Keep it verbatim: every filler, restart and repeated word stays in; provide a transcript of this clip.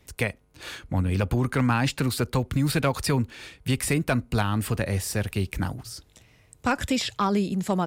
zu geben. Manuela Burgermeister aus der Top News Redaktion. Wie sehen dann die Pläne der S R G genau aus? Praktisch alle Informationen